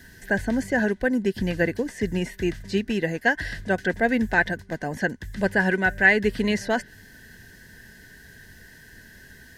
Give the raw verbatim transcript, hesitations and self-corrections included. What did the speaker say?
यस्ता समस्याहरू पनि देखिने गरेको सिडनी स्थित जीपी रहेका डाक्टर प्रवीण पाठक बताउँछन्। बच्चाहरूमा प्राय देखिने स्वास्थ्य